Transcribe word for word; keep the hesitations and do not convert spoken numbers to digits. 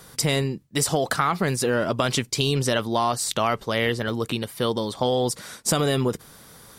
ten, this whole conference are a bunch of teams that have lost star players and are looking to fill those holes. Some of them with